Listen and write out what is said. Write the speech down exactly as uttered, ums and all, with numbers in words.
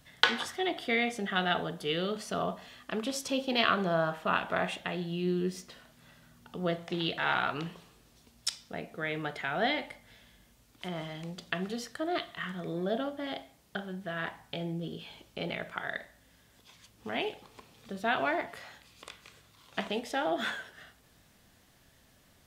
I'm just kind of curious in how that would do. So I'm just taking it on the flat brush I used with the um, like gray metallic. And I'm just gonna add a little bit of that in the inner part, right? Does that work? I think so.